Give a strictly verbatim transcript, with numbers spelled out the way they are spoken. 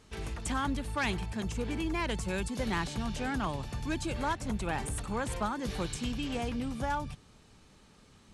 Tom DeFrank, contributing editor to the National Journal. Richard Lottendress, correspondent for T V A Nouvelle.